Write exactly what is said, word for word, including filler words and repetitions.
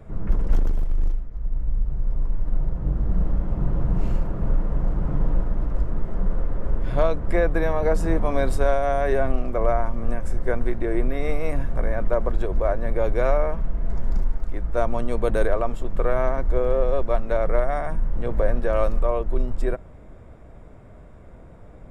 Oke, terima kasih pemirsa yang telah menyaksikan video ini. Ternyata percobaannya gagal. Kita mau nyoba dari Alam Sutera ke bandara, nyobain jalan tol Kunciran.